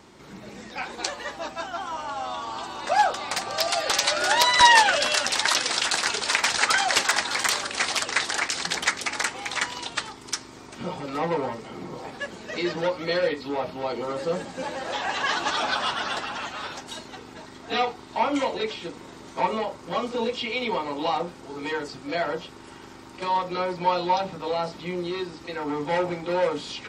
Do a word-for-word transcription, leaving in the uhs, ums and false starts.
Another one. Is what married's life like, Marissa? Now, I'm not lecture. I'm not one to lecture anyone on love or the merits of marriage. God knows my life for the last few years has been a revolving door of